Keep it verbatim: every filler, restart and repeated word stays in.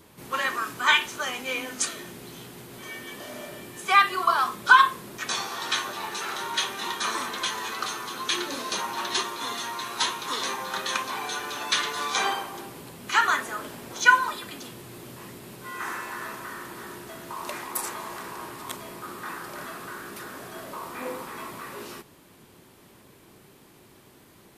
Whatever that thing is. Stab you well. Hop! Come on, Zoe. Show them what you can do.